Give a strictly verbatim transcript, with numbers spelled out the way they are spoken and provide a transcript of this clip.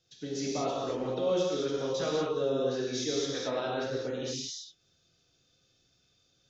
els principals promotors i responsables de les edicions catalanes de París.